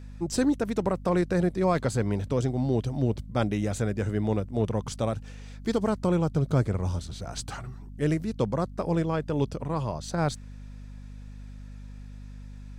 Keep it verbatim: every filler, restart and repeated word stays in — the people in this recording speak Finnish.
Se, mitä Vito Bratta oli tehnyt jo aikaisemmin, toisin kuin muut, muut bändin jäsenet ja hyvin monet muut rockstarat, Vito Bratta oli laittanut kaiken rahansa säästöön. Eli Vito Bratta oli laitellut rahaa säästöön.